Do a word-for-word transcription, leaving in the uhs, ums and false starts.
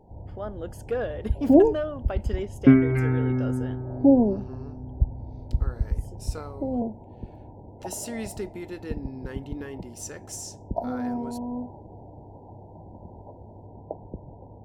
one looks good, even hmm? though by today's standards it really doesn't. Hmm. Alright, so hmm. this series debuted in nineteen ninety-six uh, and was